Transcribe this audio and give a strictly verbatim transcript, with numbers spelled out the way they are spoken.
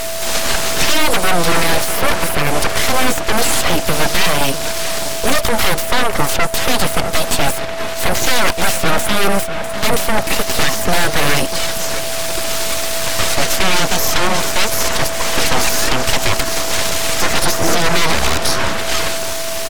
Here the one-year-old fox found clothes in the shape of a bag. We compared samples from three different beaches, from Sarah Westland Sands and from Kiklas Marbury. So three of the samples, just, just, just, just zoom out.